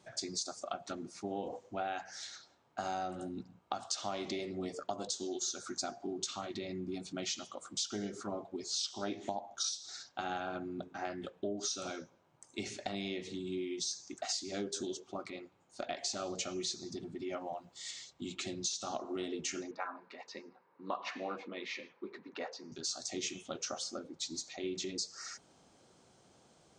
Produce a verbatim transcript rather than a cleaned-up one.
the stuff that I've done before, where um, I've tied in with other tools. So, for example, tied in the information I've got from Screaming Frog with Scrapebox, um, and also if any of you use the S E O tools plugin for Excel, which I recently did a video on, you can start really drilling down and getting much more information. We could be getting the citation flow trust over to these pages.